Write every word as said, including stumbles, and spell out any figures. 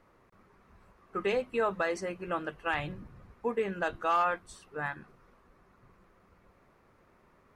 To take your bicycle on the train, put in the guard's van.